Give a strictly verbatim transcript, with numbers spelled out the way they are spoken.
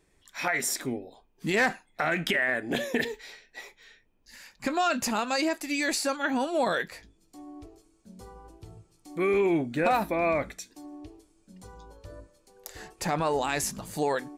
High school. Yeah. Again. Come on, Tama, you have to do your summer homework. Boo, get ah. fucked. Tama lies on the floor and